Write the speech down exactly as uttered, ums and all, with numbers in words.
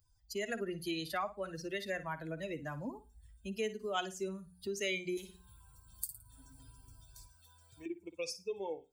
చీరల గురించి shop owner Suresh గారి మాటల్లోనే విందాము. ఇంకెందుకు ఆలస్యం, చూసేయండి. మీరు ఇప్పుడు ప్రస్తుతము